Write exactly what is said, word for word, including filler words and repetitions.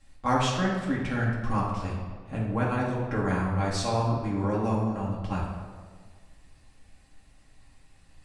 Our strength returned promptly, and when I looked around, I saw that we were alone on the platform.